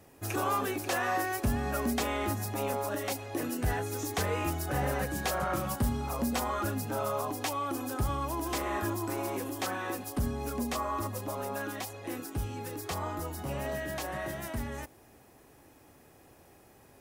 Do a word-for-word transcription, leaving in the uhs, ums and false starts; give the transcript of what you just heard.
Call me back, no games being played, and that's a straight facts, girl. I wanna know, wanna know, can I be a friend through all the lonely nights and even on the weekends?